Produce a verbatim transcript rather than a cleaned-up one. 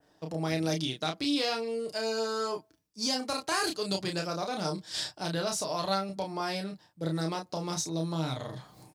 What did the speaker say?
pemain lagi. Tapi yang uh, yang tertarik untuk pindah ke Tottenham adalah seorang pemain bernama Thomas Lemar.